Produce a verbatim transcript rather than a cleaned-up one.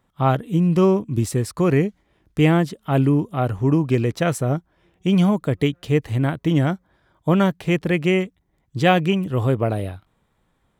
ᱟᱨ ᱤᱧ ᱫᱚ ᱵᱤᱥᱮᱥ ᱠᱚᱨᱮ ᱯᱮᱸᱭᱟᱡ, ᱟᱹᱞᱩ ᱟᱨ ᱦᱩᱲᱩ ᱜᱮᱞᱮ ᱪᱟᱥᱟ᱾ ᱤᱧᱦᱚᱸ ᱠᱟᱹᱴᱤᱡ ᱠᱷᱮᱛ ᱦᱮᱱᱟᱜ ᱛᱤᱧᱟᱹ᱾ ᱚᱱᱟ ᱠᱷᱮᱛ ᱨᱮᱜᱮ ᱡᱟᱜᱤᱧ ᱨᱚᱦᱚᱭ ᱵᱟᱲᱟᱭᱟ᱾